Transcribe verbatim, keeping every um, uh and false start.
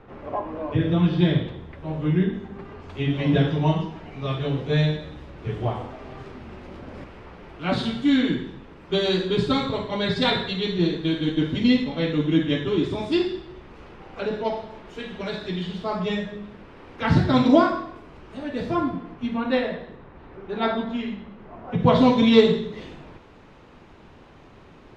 Des engins sont venus et immédiatement nous avions ouvert des voies. La structure de, de centre commercial qui vient de, de, de, de finir, qu'on va inaugurer bientôt, est sensible. À l'époque, ceux qui connaissent les choses savent bien qu'à cet endroit, il y avait des femmes qui vendaient de la boutique, du poisson grillé.